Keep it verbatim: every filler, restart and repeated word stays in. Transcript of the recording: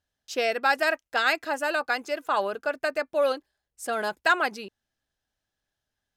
Share बाजार कांय खासा लोकांचेर फावोर करता तें पळोवन सणकता म्हाजी.